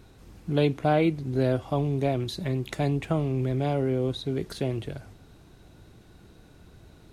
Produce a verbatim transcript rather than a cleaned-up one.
They played their home games at Canton Memorial Civic Center.